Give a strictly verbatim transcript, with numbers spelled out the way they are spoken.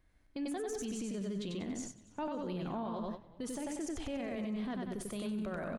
In some species of the genus, probably in all, the sexes pair and inhabit the same burrow.